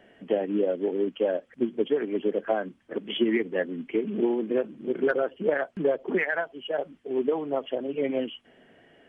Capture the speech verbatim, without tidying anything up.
داریا بۆ ئەوەی کە بە جۆرێک لە جۆرەکان بژێوێک دابین پێی و لە ڕاستیە لە کوڕی عێراقیشا و لەو ناوچانەی ئێمەش